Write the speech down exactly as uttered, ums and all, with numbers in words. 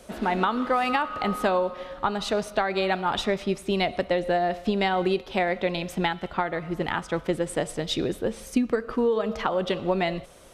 It's my mom growing up, and so on the show Stargate, I'm not sure if you've seen it, but there's a female lead character named Samantha Carter who's an astrophysicist, and she was this super cool, intelligent woman.